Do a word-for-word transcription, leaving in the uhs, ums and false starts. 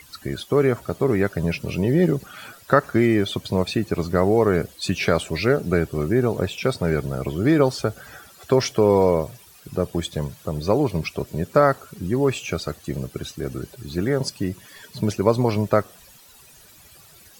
история, в которую я, конечно же, не верю, как и, собственно, во все эти разговоры сейчас уже, до этого верил, а сейчас, наверное, разуверился в то, что, допустим, там с Залужным что-то не так, его сейчас активно преследует Зеленский. В смысле, возможно, так